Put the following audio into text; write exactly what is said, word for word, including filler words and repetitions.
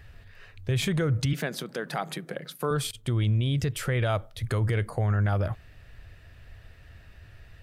They should go defense with their top two picks. First, do we need to trade up to go get a corner now that